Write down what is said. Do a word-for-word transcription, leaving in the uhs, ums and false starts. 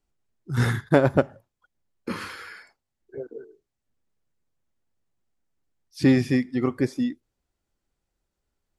Sí, sí, yo creo que sí.